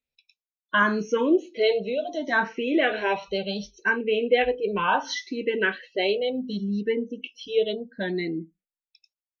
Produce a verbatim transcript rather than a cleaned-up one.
Ansonsten würde der fehlerhafte Rechtsanwender die Maßstäbe nach seinem Belieben diktieren können.